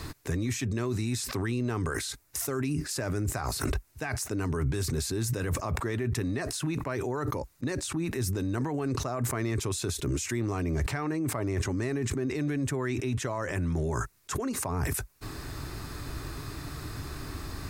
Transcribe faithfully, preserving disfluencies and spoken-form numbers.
then you should know these three numbers. thirty-seven thousand. That's the number of businesses that have upgraded to NetSuite by Oracle. NetSuite is the number one cloud financial system, streamlining accounting, financial management, inventory, H R, and more. twenty-five.